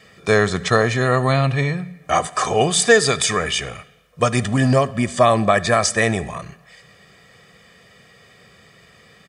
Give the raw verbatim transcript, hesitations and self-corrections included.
There's a treasure around here? Of course there's a treasure, but it will not be found by just anyone.